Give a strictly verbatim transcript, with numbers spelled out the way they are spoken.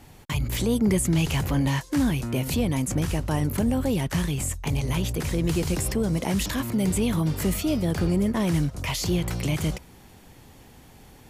Ein pflegendes Make-up-Wunder. Neu, der vier in eins Make-up-Balm von L'Oréal Paris. Eine leichte, cremige Textur mit einem straffenden Serum für vier Wirkungen in einem. Kaschiert, glättet,